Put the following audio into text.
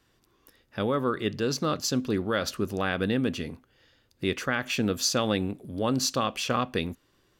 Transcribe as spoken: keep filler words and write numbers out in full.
However, it does not simply rest with lab and imaging. The attraction of selling one-stop shopping